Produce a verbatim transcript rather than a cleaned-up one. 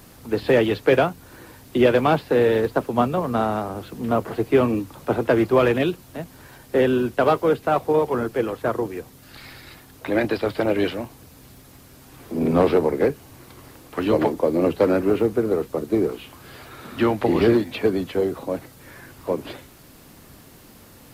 desea y espera, y además eh, está fumando, una, una posición bastante habitual en él. ¿eh? El tabaco está a juego con el pelo, o sea, rubio. Clemente, ¿está usted nervioso? No sé por qué. Pues yo... Cuando, cuando no está nervioso pierde los partidos. Yo un poco... Y yo, sí. yo he dicho, hijo, joder.